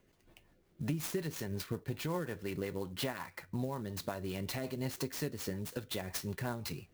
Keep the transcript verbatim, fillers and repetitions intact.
These citizens were pejoratively labeled Jack, Mormons by the antagonistic citizens of Jackson County.